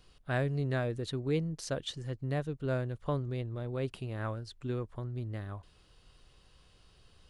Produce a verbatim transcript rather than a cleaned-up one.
I only know that a wind such as had never blown upon me in my waking hours blew upon me now.